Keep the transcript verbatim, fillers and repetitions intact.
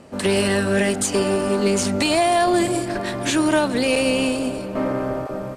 Превратились в белых журавлей.